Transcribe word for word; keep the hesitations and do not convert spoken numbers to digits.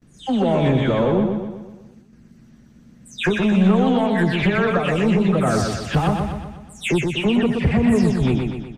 long ago, that we no longer care about anything but our stuff. It's Independence Week.